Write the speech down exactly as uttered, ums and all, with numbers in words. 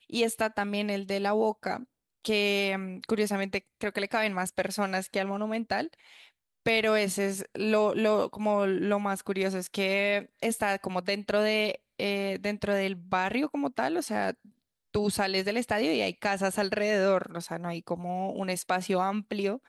Y está también el de la Boca, que mm, curiosamente creo que le caben más personas que al Monumental, pero ese es lo, lo, como lo más curioso, es que está como dentro de, eh, dentro del barrio como tal, o sea, tú sales del estadio y hay casas alrededor, o sea, no hay como un espacio amplio